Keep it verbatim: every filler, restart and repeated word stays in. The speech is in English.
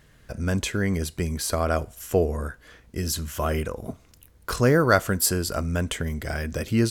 that mentoring is being sought out for is vital. Claire references a mentoring guide that he has